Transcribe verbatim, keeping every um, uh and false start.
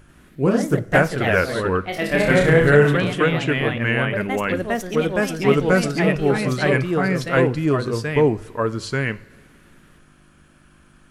What is the best of that sort? As friendship of man and wife, where the best impulses and highest ideals of both are the same.